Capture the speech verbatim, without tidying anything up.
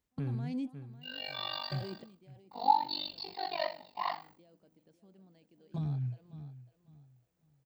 そんな毎日出歩いてこんにちは。